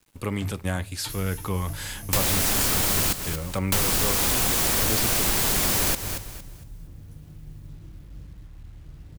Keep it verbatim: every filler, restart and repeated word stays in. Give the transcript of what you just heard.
promítat nějakých svoje jako vadící, jo. Tam jde o to, aby se to